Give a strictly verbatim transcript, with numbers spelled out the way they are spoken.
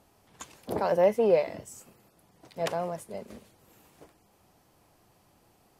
Kalau saya sih yes. Nggak tahu Mas Dani.